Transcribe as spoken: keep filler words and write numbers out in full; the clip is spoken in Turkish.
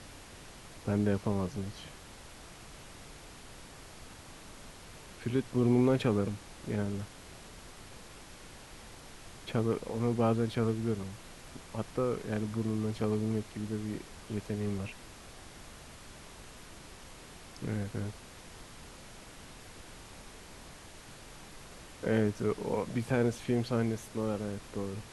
Ben de yapamazdım hiç. Flüt burnumdan çalarım genelde. Çalı, onu bazen çalabiliyorum. Hatta yani burnumdan çalabilmek gibi de bir yeteneğim var. Evet, evet. Evet, o bir tanesi film sahnesinde var, evet, doğru.